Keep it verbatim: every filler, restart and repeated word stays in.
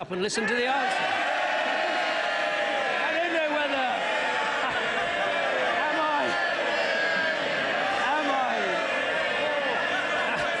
Up and listen to the answer. I don't know whether... Am I? Am I?